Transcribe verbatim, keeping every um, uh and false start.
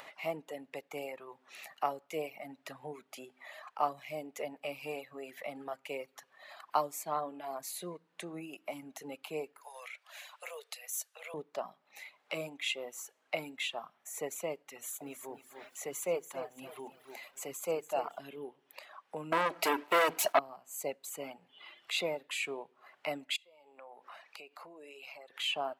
hent en peteru, au te en tehuti, au hent en ehehuiv en maket, au sauna sutui en nekekor, rutes, ruta, anxious, anxia, sesetes nivu, seseta nivu, seseta aru, unote bet a sepsen, xerkshu, em xenu, ke kui herkshat,